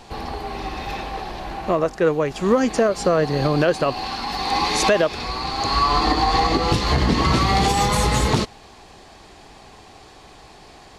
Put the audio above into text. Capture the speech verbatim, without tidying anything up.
Oh, that's going to wait right outside here. Oh, no, stop. Sped up.